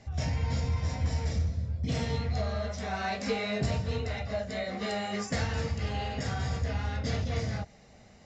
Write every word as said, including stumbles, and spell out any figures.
People try to make me mad cause they're loose.